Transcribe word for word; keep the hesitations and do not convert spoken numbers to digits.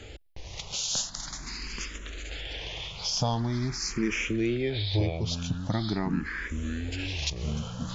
Самые смешные выпуски программ.